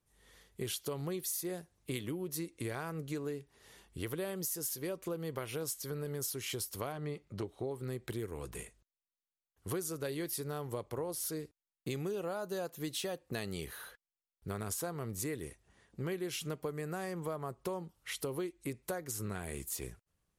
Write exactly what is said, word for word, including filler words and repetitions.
и что мы все, и люди, и ангелы, являемся светлыми божественными существами духовной природы. Вы задаете нам вопросы, и мы рады отвечать на них. Но на самом деле мы лишь напоминаем вам о том, что вы и так знаете.